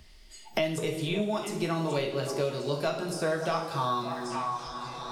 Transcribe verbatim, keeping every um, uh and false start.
And if you want to get on the wait list, go to look up and serve dot com.